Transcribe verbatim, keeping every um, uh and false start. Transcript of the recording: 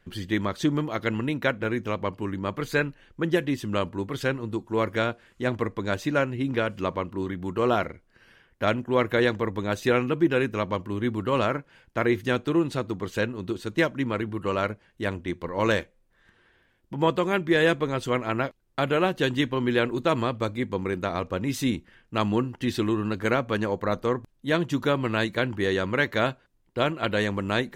Subsidi maksimum akan meningkat dari delapan puluh lima persen menjadi sembilan puluh persen untuk keluarga yang berpenghasilan hingga delapan puluh ribu dolar. Dan keluarga yang berpenghasilan lebih dari delapan puluh ribu dolar, tarifnya turun satu persen untuk setiap lima ribu dolar yang diperoleh. Pemotongan biaya pengasuhan anak adalah janji pemilihan utama bagi pemerintah Albanisi. Namun, di seluruh negara banyak operator yang juga menaikkan biaya mereka dan ada yang menaikkan